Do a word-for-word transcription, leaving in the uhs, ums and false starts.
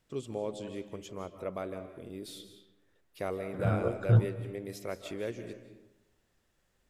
para os modos de continuar trabalhando com isso, que além da, da via administrativa é